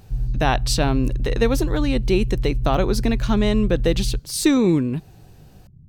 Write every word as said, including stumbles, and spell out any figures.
that um, th- there wasn't really a date that they thought it was going to come in, but they just soon.